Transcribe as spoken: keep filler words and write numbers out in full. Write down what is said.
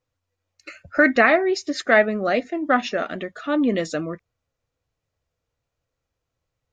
Her diaries describing life in Russia under communism were